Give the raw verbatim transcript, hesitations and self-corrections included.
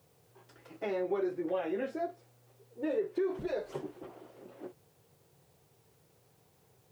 And what is the y-intercept? Negative two fifths.